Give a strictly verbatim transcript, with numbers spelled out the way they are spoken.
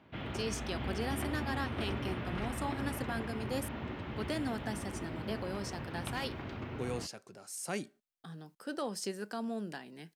自意識をこじらせながら偏見と妄想を話す番組です。ごてんの私たちなのでご容赦ください。ご容赦ください。あの工藤静香問題ね。